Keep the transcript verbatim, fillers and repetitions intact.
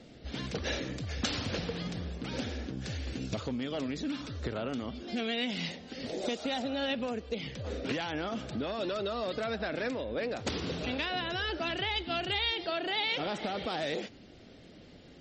¿Vas conmigo al unísono? Qué raro, ¿no? No me dejes, que estoy haciendo deporte. Ya, ¿no? No, no, no, otra vez al remo, venga. Venga, vamos, corre, corre, corre. Hagas trampa, ¿eh?